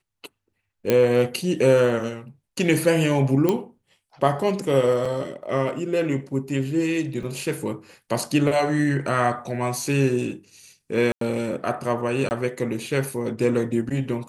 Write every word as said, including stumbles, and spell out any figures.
euh, qui, euh, qui ne fait rien au boulot. Par contre, euh, euh, il est le protégé de notre chef euh, parce qu'il a eu à commencer euh, à travailler avec le chef euh, dès le début. Donc,